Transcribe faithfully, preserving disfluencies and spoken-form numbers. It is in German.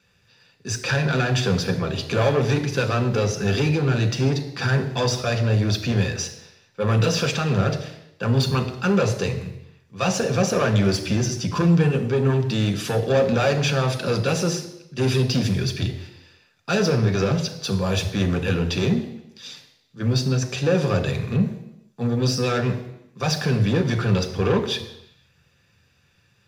Ist kein Alleinstellungsmerkmal. Ich glaube wirklich daran, dass Regionalität kein ausreichender U S P mehr ist. Wenn man das verstanden hat, dann muss man anders denken. Was, was aber ein U S P ist, ist die Kundenbindung, die Vor-Ort-Leidenschaft, also das ist definitiv ein U S P. Also haben wir gesagt, zum Beispiel mit L und T, wir müssen das cleverer denken und wir müssen sagen, was können wir? Wir können das Produkt,